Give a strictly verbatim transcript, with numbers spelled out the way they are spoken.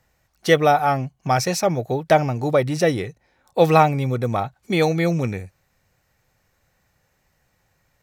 जेब्ला आं मासे साम'खौ दांनांगौ बायदि जायो, अब्ला आंनि मोदोमा मेव-मेव मोनो।